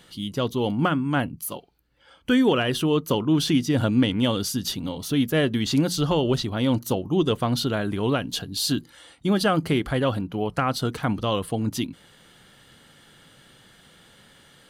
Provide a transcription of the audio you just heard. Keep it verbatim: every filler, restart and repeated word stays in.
题叫做慢慢走。对于我来说，走路是一件很美妙的事情哦，所以在旅行的时候，我喜欢用走路的方式来浏览城市，因为这样可以拍到很多搭车看不到的风景。